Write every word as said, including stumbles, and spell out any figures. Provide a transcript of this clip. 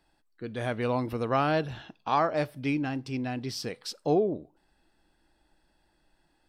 Good to have you along for the ride. R F D nineteen ninety-six. Oh,